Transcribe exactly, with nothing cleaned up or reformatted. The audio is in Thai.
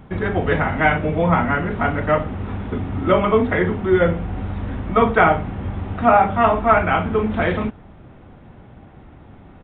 ไม่ใช่ผมไปหางานผมคงหางานไม่ทันนะครับแล้วมันต้องใช้ทุกเดือนนอกจากค่าข้าวค่าน้ำที่ต้องใช้ต้อง